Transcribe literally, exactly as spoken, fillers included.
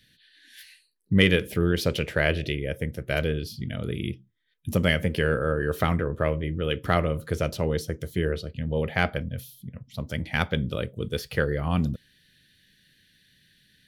made it through such a tragedy. I think that that is, you know, the it's something I think your or your founder would probably be really proud of, because that's always like the fear is like, you know, what would happen if, you know, something happened? Like, would this carry on? And